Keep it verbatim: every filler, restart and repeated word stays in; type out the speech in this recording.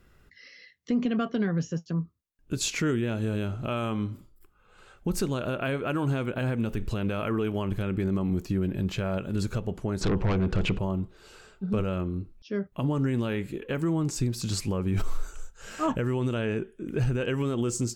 Thinking about the nervous system. It's true. Yeah, yeah, yeah. Um, what's it like? I I don't have I have nothing planned out. I really wanted to kind of be in the moment with you and, and chat. And there's a couple points that we're probably going to touch upon. Mm-hmm. But um, sure. I'm wondering, like, everyone seems to just love you. Oh. Everyone that I, that everyone that listens